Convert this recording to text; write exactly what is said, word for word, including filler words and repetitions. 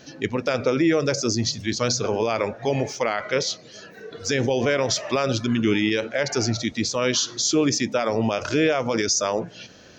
E, portanto, ali onde estas instituições se revelaram como fracas, desenvolveram-se planos de melhoria. Estas instituições solicitaram uma reavaliação